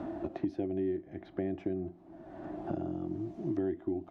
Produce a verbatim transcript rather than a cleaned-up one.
a T seventy expansion. Um, very cool